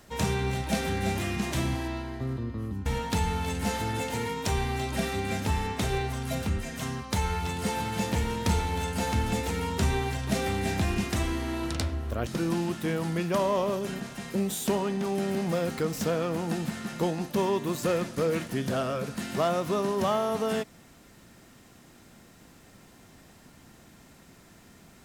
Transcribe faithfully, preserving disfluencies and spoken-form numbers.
Traz-te o teu melhor, um sonho, uma canção, com todos a partilhar, lado a lado.